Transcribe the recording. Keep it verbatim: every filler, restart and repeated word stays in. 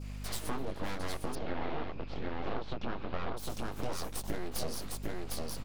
It's fun with others, you know, you know, also talk about, also talk about experiences, experiences.